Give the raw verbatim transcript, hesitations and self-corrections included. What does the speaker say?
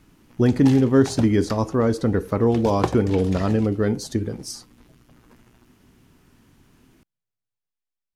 Lincoln University is authorized under federal law to enroll non-immigrant students.